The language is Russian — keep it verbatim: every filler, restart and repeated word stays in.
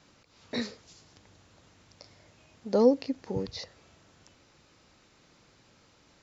долгий путь